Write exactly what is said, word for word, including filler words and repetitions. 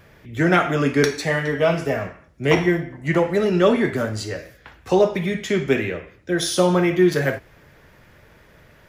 You're not really good at tearing your guns down. Maybe you're, you don't really know your guns yet. Pull up a YouTube video. There's so many dudes that have